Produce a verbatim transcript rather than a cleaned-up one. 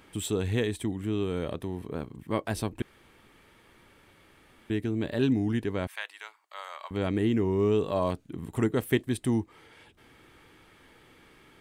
Du sidder her i studiet, og du øh, altså blikket med alle mulige, det var fat i dig, øh, og vil være med i noget, og kunne det ikke være fedt, hvis du